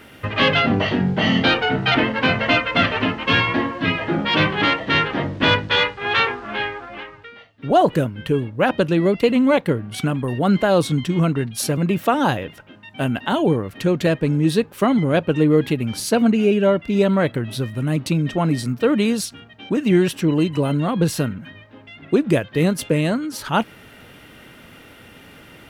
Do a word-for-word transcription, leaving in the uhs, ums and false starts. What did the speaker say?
Welcome to Rapidly Rotating Records, number one thousand two hundred seventy-five. An hour of toe-tapping music from rapidly rotating seventy-eight R P M records of the nineteen twenties and thirties, with yours truly, Glenn Robison. We've got dance bands, hot